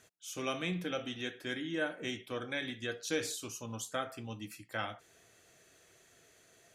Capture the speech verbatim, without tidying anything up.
Solamente la biglietteria e i tornelli di accesso sono stati modificati.